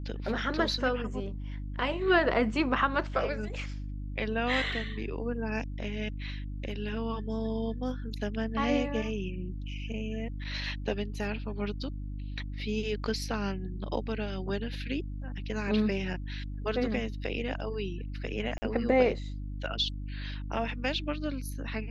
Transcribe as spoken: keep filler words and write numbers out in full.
محمد تقصدي محمد فوزي. ايوه القديم محمد فوزي. اللي هو كان بيقول ع- آه، اللي هو ماما زمانها ايوه. جاي جاي. طب انت عارفة برضو في قصة عن أوبرا وينفري، أكيد امم عارفاها. برضو عارفاها. كانت فقيرة قوي، فقيرة قوي، وبقت مبحبهاش. أشهر. أنا مبحبهاش برضو الحاجات